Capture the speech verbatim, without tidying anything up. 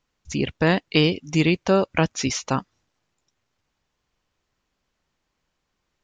stirpe e diritto razzista.